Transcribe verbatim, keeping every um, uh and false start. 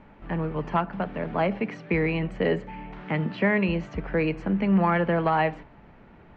and we will talk about their life experiences and journeys to create something more out of their lives.